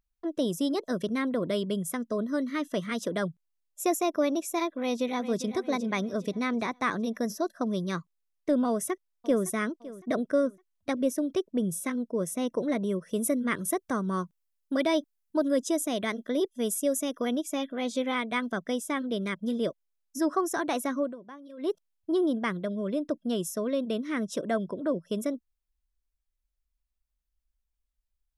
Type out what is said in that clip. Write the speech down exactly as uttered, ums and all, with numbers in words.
tỷ duy nhất ở Việt Nam đổ đầy bình xăng tốn hơn hai phẩy hai triệu đồng. Siêu xe Koenigsegg Regera vừa chính thức lăn bánh ở Việt Nam đã tạo nên cơn sốt không hề nhỏ. Từ màu sắc, kiểu dáng, động cơ, đặc biệt dung tích bình xăng của xe cũng là điều khiến dân mạng rất tò mò. Mới đây, một người chia sẻ đoạn clip về siêu xe Koenigsegg Regera đang vào cây xăng để nạp nhiên liệu. Dù không rõ đại gia hô đổ bao nhiêu lít, nhưng nhìn bảng đồng hồ liên tục nhảy số lên đến hàng triệu đồng cũng đủ khiến dân